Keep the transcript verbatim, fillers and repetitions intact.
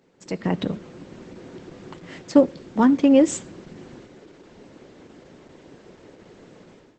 staccato. So one thing is